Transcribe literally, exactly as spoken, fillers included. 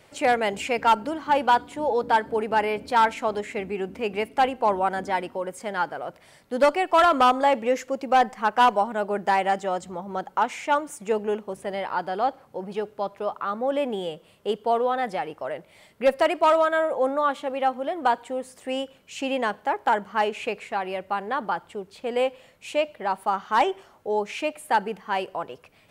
Chairman Sheikh Abdul high Bachchu ও তার পরিবারের চার সদস্যের বিরুদ্ধে গ্রেফতারি পরোয়ানা জারি করেছেন আদালত। দুদকের করা মামলায় বৃহস্পতিবার ঢাকা মহানগর দায়রা জজ মোহাম্মদ আশামস জগলুল হোসেনের আদালত অভিযোগপত্র আমলে নিয়ে এই পরোয়ানা জারি করেন। গ্রেফতারি পরোয়ানার অন্য আসামিরা হলেন বাচ্চুর স্ত্রী শিরিন আক্তার, তার ভাই শেখ শাহরিয়ার পান্না, বাচ্চুর ছেলে শেখ রাফা হাই ও শেখ সাবিদ হাই অনেক।